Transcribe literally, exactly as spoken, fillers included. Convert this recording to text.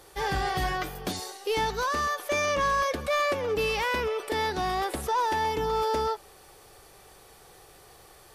يا غافر الذنب أنت غفار.